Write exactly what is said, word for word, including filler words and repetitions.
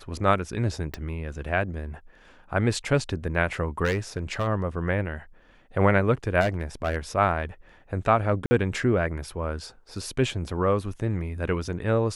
was not as innocent to me as it had been. I mistrusted the natural grace and charm of her manner, and when I looked at Agnes by her side, and thought how good and true Agnes was, suspicions arose within me that it was an ill